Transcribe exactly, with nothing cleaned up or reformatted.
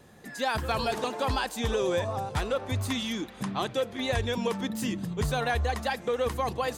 Dia fama gon come at you low eh. I no pity you. I want to be any more pity. We surrender Jack Boro from boys